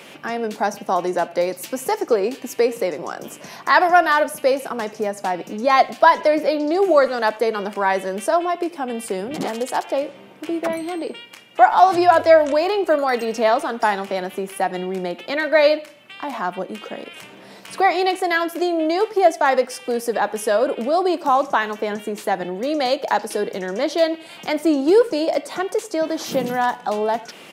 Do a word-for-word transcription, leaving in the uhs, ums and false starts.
I am impressed with all these updates, specifically the space-saving ones. I haven't run out of space on my P S five yet, but there's a new Warzone update on the horizon, so it might be coming soon, and this update will be very handy. For all of you out there waiting for more details on Final Fantasy seven Remake Intergrade, I have what you crave. Square Enix announced the new P S five exclusive episode will be called Final Fantasy seven Remake Episode Intermission, and see Yuffie attempt to steal the Shinra Elect